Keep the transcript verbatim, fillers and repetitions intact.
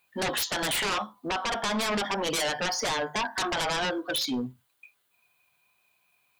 No obstant això, va pertànyer a una família de classe alta amb elevada educació.